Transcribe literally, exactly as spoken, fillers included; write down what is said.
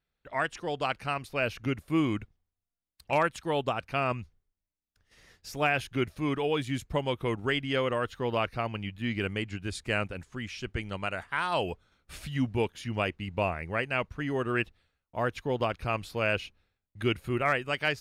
artscroll.com slash good food. artscroll.com slash good food. Always use promo code radio at artscroll dot com. When you do, you get a major discount and free shipping no matter how few books you might be buying. Right now, pre-order it, artscroll.com slash good food. All right, like I